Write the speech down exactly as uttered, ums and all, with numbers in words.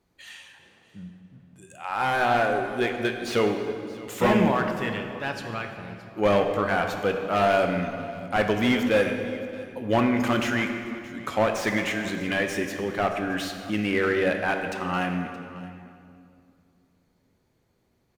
Uh, the, the, so from Denmark did it. That's what I think. Well, perhaps, but um, I believe that one country caught signatures of United States helicopters in the area at the time